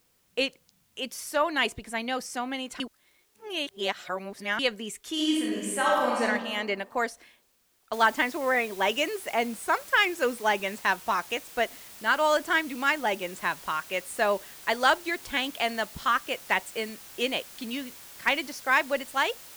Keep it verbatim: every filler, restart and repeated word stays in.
it it's so nice because I know so many times we have these keys and these cell phones in our hand, and of course, a lot of times we're wearing leggings, and sometimes those leggings have pockets, but not all the time do my leggings have pockets. So I love your tank and the pocket that's in, in it. Can you kind of describe what it's like?